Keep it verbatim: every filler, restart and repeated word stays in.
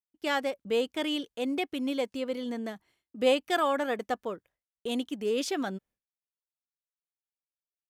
ക്കാതെ ബേക്കറിയിൽ എൻറെ പിന്നിൽ എത്തിയവരിൽ നിന്ന് ബേക്കർ ഓർഡർ എടുത്തപ്പോൾ എനിക്ക് ദേഷ്യം വന്നു.